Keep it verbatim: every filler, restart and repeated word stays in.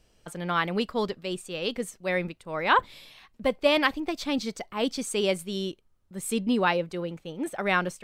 two thousand nine, and we called it V C E because we're in Victoria. But then I think they changed it to H S C as the the Sydney way of doing things around Australia.